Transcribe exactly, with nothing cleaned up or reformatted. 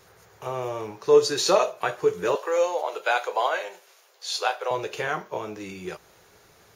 um, close this up. I put Velcro on the back of mine, slap it on the cam on the